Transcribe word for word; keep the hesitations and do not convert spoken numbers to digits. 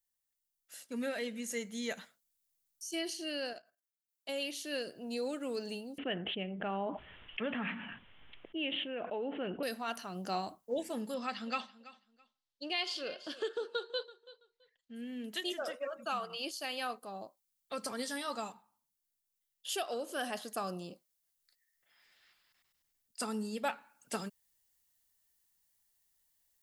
有没有 A B C D 呀、啊？先是 A 是牛乳磷粉甜糕，不是它。B 是藕粉桂花糖糕，藕粉桂花糖糕，应该是。嗯，这这这有枣泥山药糕。哦，枣泥山药糕是藕粉还是枣泥？枣泥吧，枣泥。